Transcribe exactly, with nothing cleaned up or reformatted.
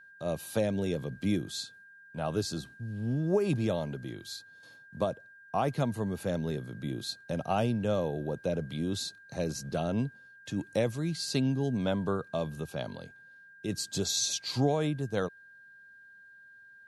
a family of abuse. Now, this is way beyond abuse, but I come from a family of abuse, and I know what that abuse has done to every single member of the family. It's destroyed their